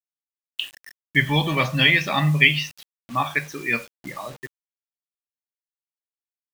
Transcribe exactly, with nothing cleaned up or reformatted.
Bevor du was Neues anbrichst, mache zuerst die alte.